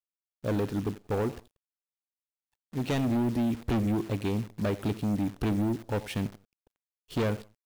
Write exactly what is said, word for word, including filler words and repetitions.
a little bit bold. You can view the preview again by clicking the preview option here.